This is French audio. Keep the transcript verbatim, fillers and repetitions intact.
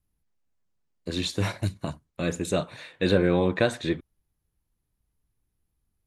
Juste, ouais, c'est ça. Et j'avais mon casque, j'ai